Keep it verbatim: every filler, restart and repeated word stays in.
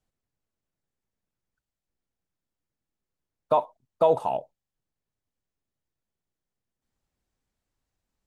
高高考。